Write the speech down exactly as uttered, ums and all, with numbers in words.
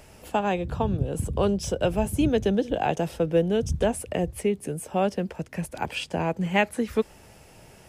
Pfarrer gekommen ist. Und was sie mit dem Mittelalter verbindet, das erzählt sie uns heute im Podcast Abstarten. Herzlich willkommen.